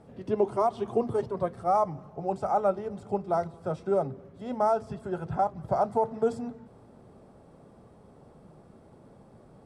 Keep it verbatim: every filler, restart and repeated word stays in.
die demokratischen Grundrechte untergraben, um unser aller Lebensgrundlagen zu zerstören, jemals sich für ihre Taten verantworten müssen?